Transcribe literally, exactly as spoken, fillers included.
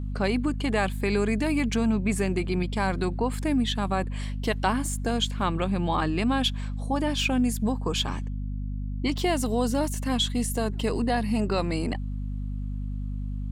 کایی بود که در فلوریدای جنوبی زندگی می‌کرد و گفته می‌شود که قصد داشت همراه معلمش خودش را نیز بکشد. یکی از قضات تشخیص داد که او در هنگام این